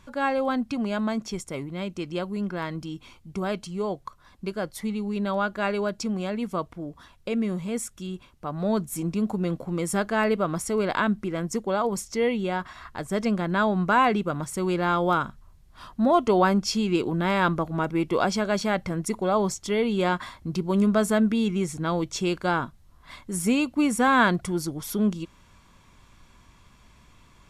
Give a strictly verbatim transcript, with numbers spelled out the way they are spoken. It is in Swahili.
kale wa timu ya Manchester United ya ku England Dwight York ndi katswiri wina wakale wa timu ya Liverpool Emil Heskey pamodzi ndi nkhumenkhume zakale pa masewera ampira mdziko la Australia adzatenga nawo mbali pa masewera awa. Moto wa Mchire unayamba kumapeto a chaka chatha mdziko la Australia ndipo nyumba zambiri zinawotcheka. Zikwi za anthu zikusungidwa